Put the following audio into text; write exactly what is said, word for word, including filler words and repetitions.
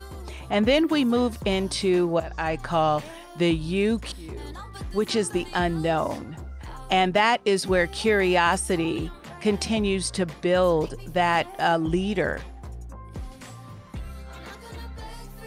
And then we move into what I call the U Q, which is the unknown. And that is where curiosity continues to build that uh, leader